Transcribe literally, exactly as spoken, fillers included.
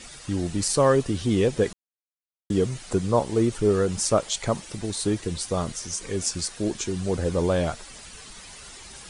You will be sorry to hear that William did not leave her in such comfortable circumstances as his fortune would have allowed.